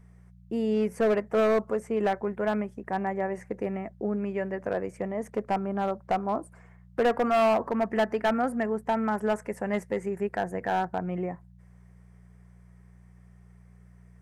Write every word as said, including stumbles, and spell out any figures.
Y sobre todo, pues sí, la cultura mexicana ya ves que tiene un millón de tradiciones que también adoptamos, pero como, como platicamos, me gustan más las que son específicas de cada familia.